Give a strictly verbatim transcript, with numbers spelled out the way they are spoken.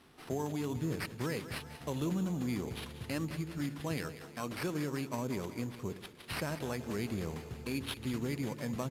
four-wheel disc brakes, aluminum wheels, M P three player, auxiliary audio input, satellite radio, H D radio and